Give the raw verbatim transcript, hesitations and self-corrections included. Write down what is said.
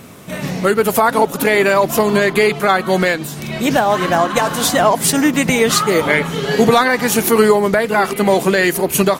Maar u bent al vaker opgetreden op zo'n uh, gay pride moment? Jawel, jawel. Ja, het is uh, absoluut de eerste keer. Nee. Hoe belangrijk is het voor u om een bijdrage te mogen leveren op zo'n dag